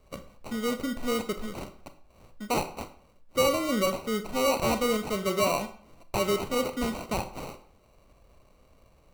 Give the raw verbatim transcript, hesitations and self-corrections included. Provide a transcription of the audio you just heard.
to recompose the piece. But, failing in this through clear evidence of the will, I retraced my steps.